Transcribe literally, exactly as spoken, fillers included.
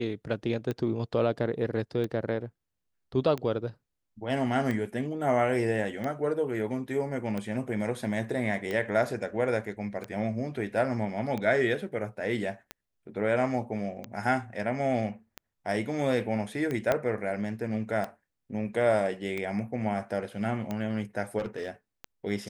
que prácticamente estuvimos toda la car- el resto de carrera. ¿Tú te acuerdas? Bueno, mano, yo tengo una vaga idea. Yo me acuerdo que yo contigo me conocí en los primeros semestres en aquella clase, ¿te acuerdas? Que compartíamos juntos y tal, nos mamamos gallo y eso, pero hasta ahí ya. Nosotros éramos como, ajá, éramos ahí como de conocidos y tal, pero realmente nunca, nunca llegamos como a establecer una, una amistad fuerte ya. Porque